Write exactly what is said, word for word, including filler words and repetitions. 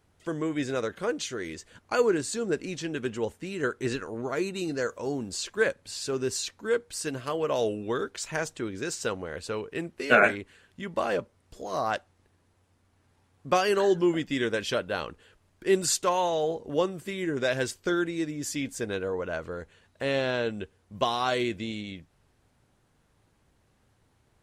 for movies in other countries, I would assume that each individual theater isn't writing their own scripts. So the scripts and how it all works has to exist somewhere. So in theory, you buy a plot, buy an old movie theater that shut down, install one theater that has thirty of these seats in it or whatever, and buy the